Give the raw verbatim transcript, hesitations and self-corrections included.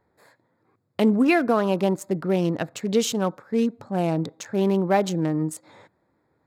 And we are going against the grain of traditional pre-planned training regimens